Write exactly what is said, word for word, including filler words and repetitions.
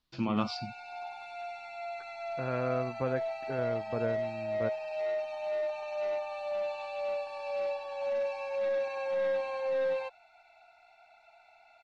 mal lassen? Äh, bei der, äh, bei dem, bei